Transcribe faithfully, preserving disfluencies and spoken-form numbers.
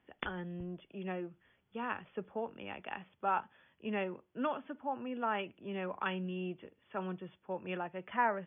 and, you know, yeah, support me, I guess. But, you know, not support me like, you know, I need someone to support me like a carer